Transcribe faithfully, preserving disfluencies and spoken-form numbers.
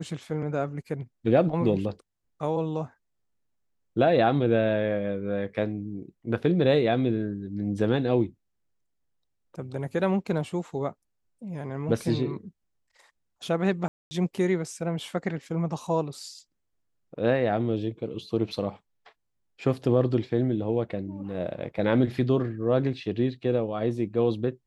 مش الفيلم ده قبل كده. بجد عمري ما والله. شفته. اه والله. لا يا عم، ده ده كان ده فيلم رايق يا عم، من زمان قوي. طب ده انا كده ممكن اشوفه بقى، يعني بس ج... ممكن. عشان بحب جيم كيري، بس انا مش فاكر الفيلم ده خالص. لا يا عم، جيم كان اسطوري بصراحة. شفت برضو الفيلم اللي هو كان كان عامل فيه دور راجل شرير كده وعايز يتجوز بنت.